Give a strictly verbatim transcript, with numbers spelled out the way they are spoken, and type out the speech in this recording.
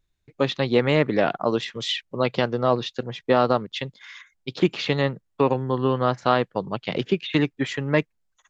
tek başına yemeğe bile alışmış, buna kendini alıştırmış bir adam için iki kişinin sorumluluğuna sahip olmak, yani iki kişilik düşünmek